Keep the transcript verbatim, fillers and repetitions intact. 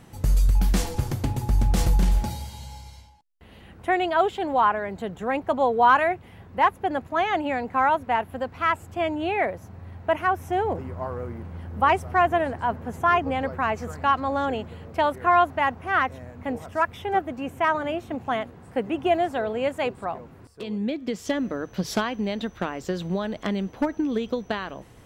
Turning ocean water into drinkable water, that's been the plan here in Carlsbad for the past ten years. But how soon? Vice President of Poseidon Enterprises, Scott Maloney, tells Carlsbad Patch construction of the desalination plant could begin as early as April. In mid-December, Poseidon Enterprises won an important legal battle.